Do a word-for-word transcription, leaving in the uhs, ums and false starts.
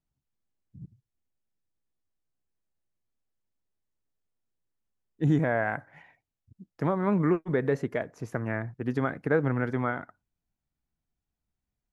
Iya, cuma memang dulu beda sih Kak sistemnya. Jadi cuma kita benar-benar cuma